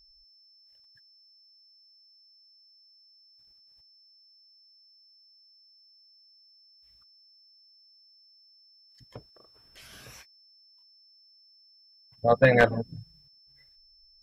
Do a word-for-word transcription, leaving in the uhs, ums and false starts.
No tengas